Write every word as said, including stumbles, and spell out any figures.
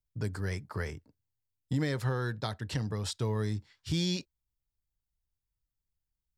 the great, great. You may have heard Doctor Kimbrough's story. He